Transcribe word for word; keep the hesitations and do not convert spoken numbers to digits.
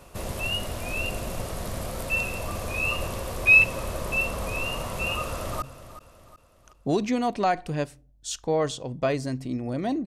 Would you not like to have scores of Byzantine women?